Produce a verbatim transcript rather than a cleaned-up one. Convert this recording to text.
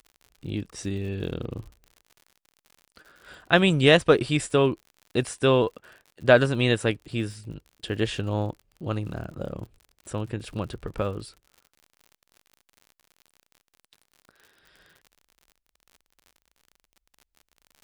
You too. I mean, yes, but he's still. It's still. That doesn't mean it's like he's traditional wanting that though. Someone can just want to propose.